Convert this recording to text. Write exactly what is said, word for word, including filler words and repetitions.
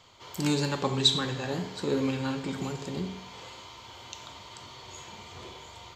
ನ್ಯೂಸನ್ನು publish ಮಾಡಿದ್ದಾರೆ. So ಇದ್ರ ಮೇಲೆ ನಾನು ಕ್ಲಿಕ್ ಮಾಡ್ತೀನಿ.